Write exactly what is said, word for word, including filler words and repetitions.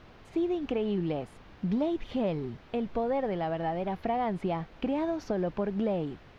Sí de increíbles. Glade Gel, el poder de la verdadera fragancia, creado solo por Glade.